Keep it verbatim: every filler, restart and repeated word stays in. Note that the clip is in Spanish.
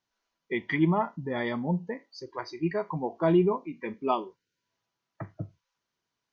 El clima de Ayamonte se clasifica como cálido y templado.